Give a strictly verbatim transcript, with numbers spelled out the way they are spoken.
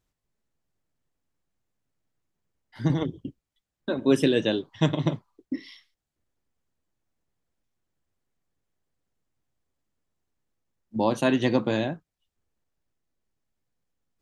पूछ ले चल। बहुत सारी जगह पे है।